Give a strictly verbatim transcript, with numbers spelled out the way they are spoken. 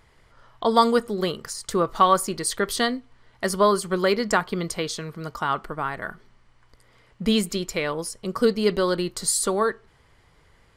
along with links to a policy description, as well as related documentation from the cloud provider. These details include the ability to sort,